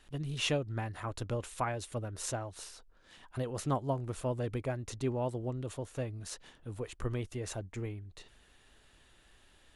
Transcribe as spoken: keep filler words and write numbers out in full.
Then he showed men how to build fires for themselves, and it was not long before they began to do all the wonderful things of which Prometheus had dreamed.